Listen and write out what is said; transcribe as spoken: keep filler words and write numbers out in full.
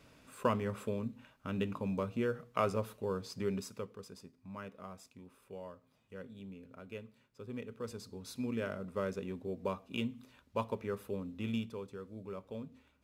from your phone, and then come back here, as of course during the setup process it might ask you for your email again. So to make the process go smoothly, I advise that you go back in, back up your phone, delete out your Google account,